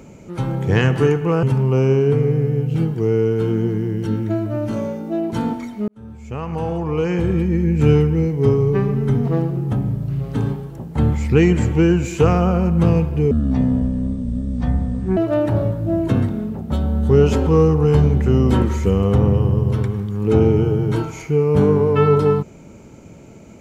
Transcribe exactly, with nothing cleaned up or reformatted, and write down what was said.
can't be blamed lazy way. Some old lazy river sleeps beside my door, whispering to sunlit shore.